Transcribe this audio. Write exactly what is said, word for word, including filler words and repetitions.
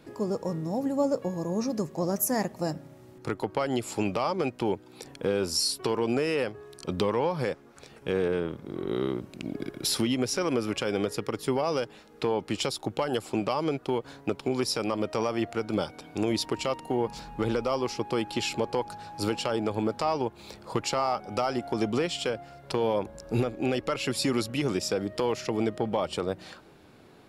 коли оновлювали огорожу довкола церкви. При копанні фундаменту з сторони дороги своїми силами, звичайно, ми це працювали, то під час копання фундаменту наткнулися на металевий предмет. Ну і спочатку виглядало, що то якийсь шматок звичайного металу, хоча далі, коли ближче, то найперше всі розбіглися від того, що вони побачили.